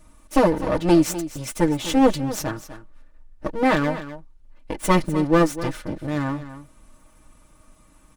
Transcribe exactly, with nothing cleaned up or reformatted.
For, at least, he still assured himself. But now, it certainly was different now.